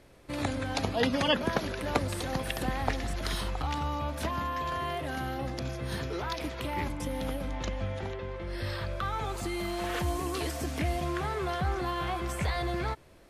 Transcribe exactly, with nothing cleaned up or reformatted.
Ayusin mo na.